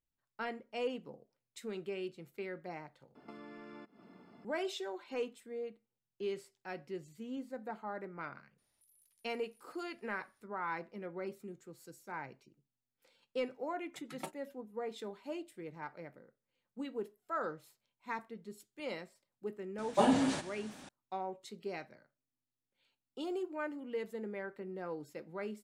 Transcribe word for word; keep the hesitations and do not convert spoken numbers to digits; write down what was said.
unable to engage in fair battle. Racial hatred is a disease of the heart and mind, and it could not thrive in a race-neutral society. In order to dispense with racial hatred, however, we would first have to dispense with the notion of race altogether. Anyone who lives in America knows that race